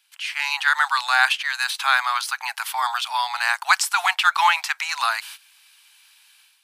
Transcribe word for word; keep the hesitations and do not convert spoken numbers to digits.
change. I remember last year this time I was looking at the Farmer's Almanac. What's the winter going to be like?